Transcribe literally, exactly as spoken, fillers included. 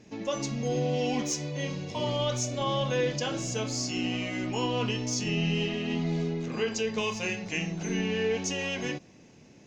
that molds, imparts knowledge and serves humanity. Critical thinking, creativity.